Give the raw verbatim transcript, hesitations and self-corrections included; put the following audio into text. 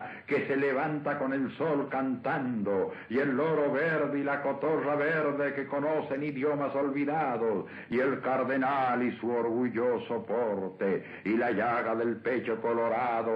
que se levanta con el sol cantando, y el loro verde y la cotorra verde que conocen idiomas olvidados, y el cardenal y su orgulloso porte, y la llaga del pecho colorado